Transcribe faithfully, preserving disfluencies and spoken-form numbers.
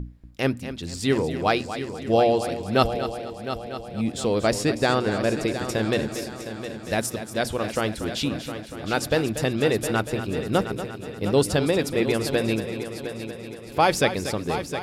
Empty, just zero, white walls, like nothing. You, so if I sit down and I meditate for ten minutes, that's the, that's what I'm trying to achieve. I'm not spending ten minutes not thinking of nothing. In those ten minutes, maybe I'm spending five seconds some days.